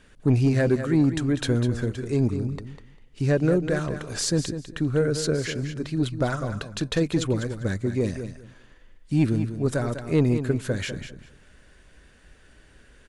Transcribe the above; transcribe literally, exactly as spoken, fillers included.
When he had agreed to return with her to England, he had no doubt assented to her assertion that he was bound to take his wife back again, even without any confession.